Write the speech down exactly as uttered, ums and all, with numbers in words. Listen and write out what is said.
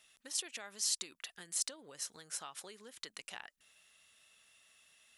Mister Jarvis stooped and, still whistling softly, lifted the cat.